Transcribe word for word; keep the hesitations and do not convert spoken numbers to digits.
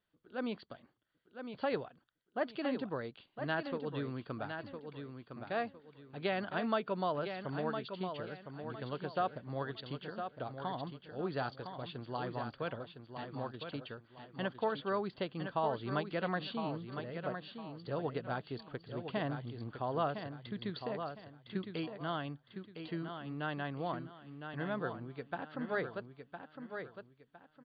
Let me explain. Let me tell you what. Let's get into break, and that's what we'll do when we come back. And that's what we'll do when we come back. Okay? Again, I'm Michael Mullis from Mortgage Teacher. You can look us up at mortgage teacher dot com. Always ask us questions live on Twitter at Mortgage Teacher. And of course, we're always taking calls. You might get a machine. You might get a machine. Still, we'll get back to you as quick as we can. You can call us at two two six, two eight nine, two nine nine one. And remember, when we get back from break, let's get back from break.